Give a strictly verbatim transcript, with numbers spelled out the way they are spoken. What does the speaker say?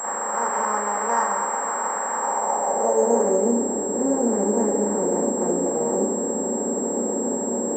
เรื่องนั้นการกระทำนั้นไปแล้ว